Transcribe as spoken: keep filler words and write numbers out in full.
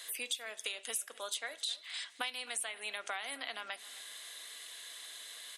Future of the Episcopal Church. My name is Eileen O'Brien, and I'm a